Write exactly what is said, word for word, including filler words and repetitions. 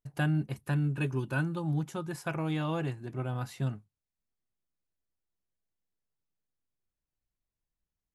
están, están reclutando muchos desarrolladores de programación.